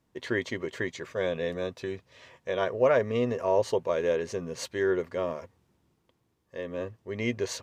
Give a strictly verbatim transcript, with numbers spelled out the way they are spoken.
They treat you, but treat your friend. Amen, too. And I, what I mean also by that is in the Spirit of God. Amen. We need this